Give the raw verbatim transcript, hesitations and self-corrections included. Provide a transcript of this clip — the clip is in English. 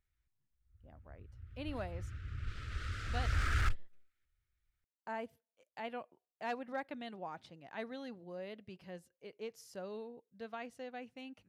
Yeah, right. Anyways, but I I don't I would recommend watching it. I really would, because it, it's so divisive, I think,